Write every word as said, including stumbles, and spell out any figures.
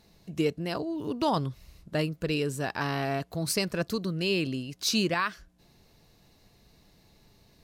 né, o, o dono da empresa uh, concentra tudo nele e tirar